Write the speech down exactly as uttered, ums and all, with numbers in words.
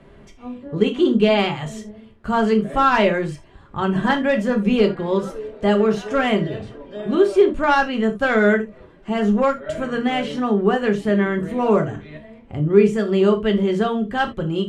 leaking gas, causing fires on hundreds of vehicles that were stranded. Lucien Pravi the third has worked for the National Weather Center in Florida and recently opened his own company